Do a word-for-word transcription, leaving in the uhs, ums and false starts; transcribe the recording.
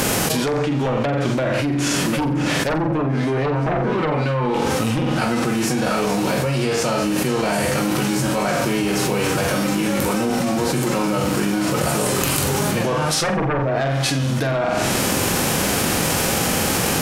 She's gonna keep going back to back hits. Everything's going on. People don't know mm-hmm. I've been producing the album. Like when you hear songs, you feel like I've been producing for like three years, four years, like I'm in uni. But no, most people don't know I've been producing for that long. Yeah. Well, some of them are actually that are